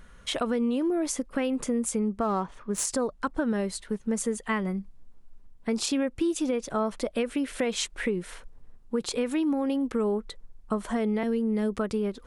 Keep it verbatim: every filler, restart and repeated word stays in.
of a numerous acquaintance in Bath was still uppermost with Missus Allen, and she repeated it after every fresh proof, which every morning brought, of her knowing nobody at all.